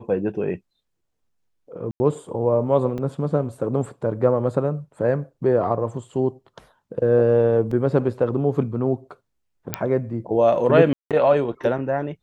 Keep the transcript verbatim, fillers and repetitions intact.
فايدته ايه؟ بص، هو معظم الناس مثلا بيستخدموه في الترجمة مثلا، فاهم؟ بيعرفوا الصوت. آه بي- مثلا بيستخدموه في البنوك، في الحاجات دي. هو في قريب من الاي اي والكلام ده يعني.